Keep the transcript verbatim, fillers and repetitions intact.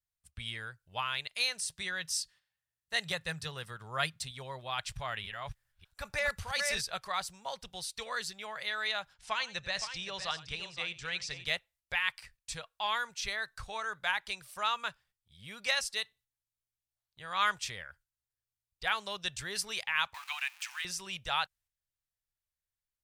beer, wine, and spirits, then get them delivered right to your watch party, you know? Compare prices across multiple stores in your area, find the best deals on game day drinks, and get back to armchair quarterbacking from, you guessed it, your armchair. Download the Drizzly app or go to drizzly dot com.